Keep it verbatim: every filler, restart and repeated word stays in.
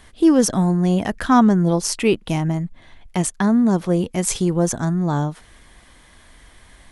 He was only a common little street gamin, as unlovely as he was unloved.